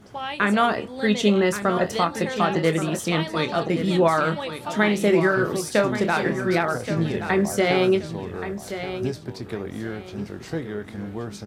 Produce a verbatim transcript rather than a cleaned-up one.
I'm not preaching this from a toxic positivity standpoint of that you are trying to say that you're stoked about your three-hour commute. I'm saying, I'm saying this particular ear tinge or trigger can worsen.